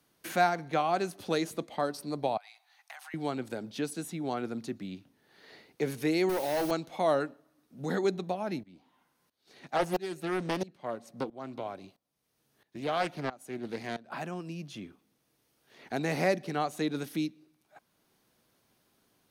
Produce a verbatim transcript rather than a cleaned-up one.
In fact, God has placed the parts in the body, every one of them, just as he wanted them to be. If they were all one part, where would the body be? As it is, there are many parts, but one body. The eye cannot say to the hand, I don't need you. And the head cannot say to the feet,